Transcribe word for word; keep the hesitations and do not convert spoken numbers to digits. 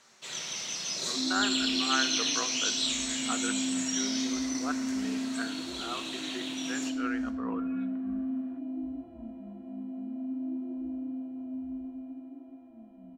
Sometimes admired the prophet, others accused he was blaspheming, and now he seeks sanctuary abroad.